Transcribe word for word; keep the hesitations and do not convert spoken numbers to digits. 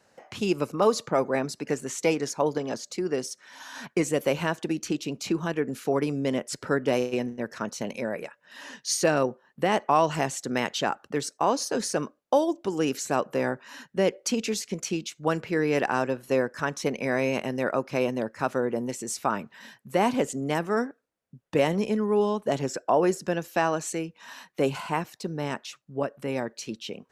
peeve of most programs, because the state is holding us to this, is that they have to be teaching two hundred forty minutes per day in their content area. So that all has to match up. There's also some old beliefs out there that teachers can teach one period out of their content area and they're okay and they're covered and this is fine. That has never been in rule. That has always been a fallacy. They have to match what they are teaching.